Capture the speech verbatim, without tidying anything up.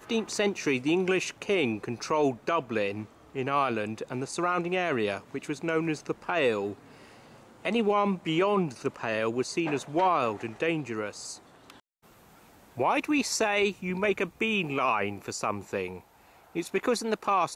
fifteenth century, the English king controlled Dublin in Ireland and the surrounding area, which was known as the Pale. Anyone beyond the Pale was seen as wild and dangerous. Why do we say you make a beeline for something? It's because in the past